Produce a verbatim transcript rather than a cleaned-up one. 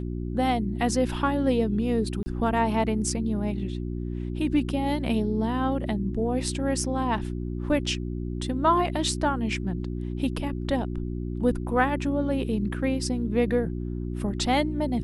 Then, as if highly amused with what I had insinuated, he began a loud and boisterous laugh, which, to my astonishment, he kept up, with gradually increasing vigor, for ten minutes.